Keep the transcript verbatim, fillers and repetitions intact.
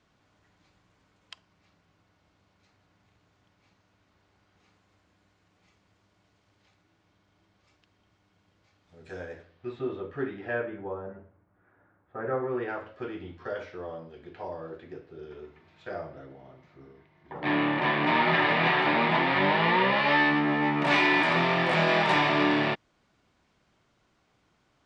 Okay, this is a pretty heavy one, so I don't really have to put any pressure on the guitar to get the sound I want for